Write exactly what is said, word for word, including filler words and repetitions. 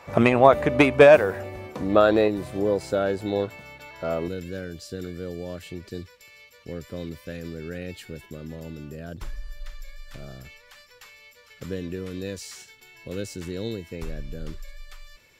I mean, what could be better? My name is Will Sizemore. I live there in Centerville, Washington. Work on the family ranch with my mom and dad. Uh, I've been doing this, well, this is the only thing I've done